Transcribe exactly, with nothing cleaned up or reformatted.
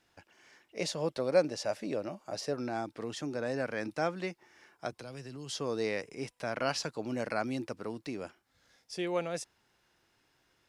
Eso es otro gran desafío, ¿no? Hacer una producción ganadera rentable a través del uso de esta raza como una herramienta productiva. Sí, bueno, es...